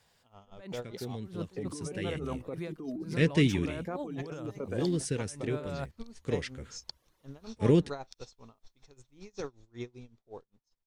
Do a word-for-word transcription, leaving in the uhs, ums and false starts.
Как в самом плохом состоянии. Это Юрий. Волосы растрепаны в крошках. Рот